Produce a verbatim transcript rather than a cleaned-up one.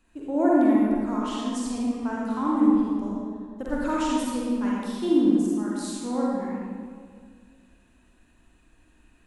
The ordinary precautions taken by common people, the precautions taken by kings, are extraordinary.